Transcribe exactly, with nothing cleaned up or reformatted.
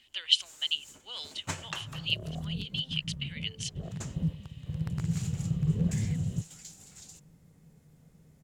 There are still many in the world who are not familiar with my unique experience.